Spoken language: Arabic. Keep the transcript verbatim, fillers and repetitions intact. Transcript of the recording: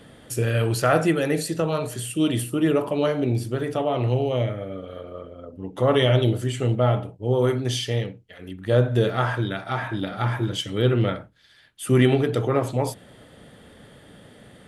س- وساعات يبقى نفسي طبعا في السوري. السوري رقم واحد بالنسبة لي طبعا هو بروكار، يعني مفيش من بعده، هو وابن الشام. يعني بجد أحلى أحلى أحلى شاورما سوري ممكن تاكلها في مصر.